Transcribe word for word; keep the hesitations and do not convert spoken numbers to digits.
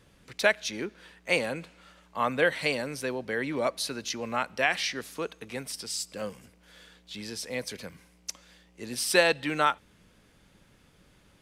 protect you, and on their hands they will bear you up so that you will not dash your foot against a stone. Jesus answered him, it is said, do not